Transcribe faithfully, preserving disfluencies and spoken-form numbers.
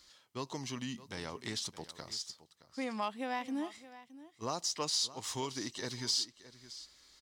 Welkom Jolie bij jouw eerste podcast. Goedemorgen, Werner. Laatst las of hoorde ik ergens...